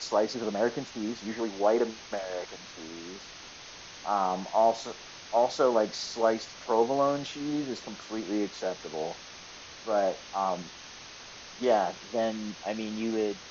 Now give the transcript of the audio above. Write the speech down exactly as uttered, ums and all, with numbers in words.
slices of American cheese, usually white American cheese. Um, also, also like sliced provolone cheese is completely acceptable. But um, yeah, then I mean you would